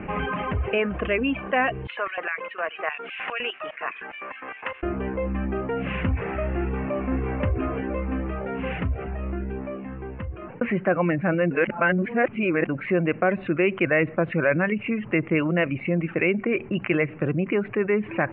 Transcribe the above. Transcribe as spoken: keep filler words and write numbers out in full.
Entrevista sobre la actualidad política. Se está comenzando en Manusas y reducción de Parts Today, que da espacio al análisis desde una visión diferente y que les permite a ustedes sacar